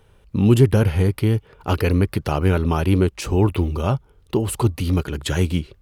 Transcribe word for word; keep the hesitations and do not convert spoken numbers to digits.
مجھے ڈر ہے کہ اگر میں کتابیں الماری میں چھوڑ دوں گا تو اس کو دیمک لگ جائے گی۔